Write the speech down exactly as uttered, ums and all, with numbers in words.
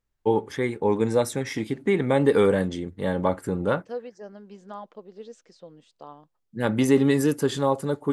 O şey organizasyon şirketi değilim. Ben de öğrenciyim yani baktığında. Tabii canım, biz ne yapabiliriz ki sonuçta? Yani biz elimizi taşın altına